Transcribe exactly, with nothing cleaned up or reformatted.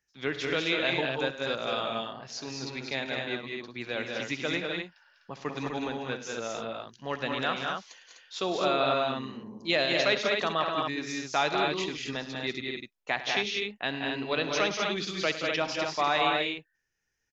virtually. I hope that uh, as soon as we can, I'll be able to be there physically. But for the moment, that's uh, more than enough. So um, yeah, I tried to come up with this title, which is meant to be a bit, a bit catchy. And, and what I'm trying to do is to try to justify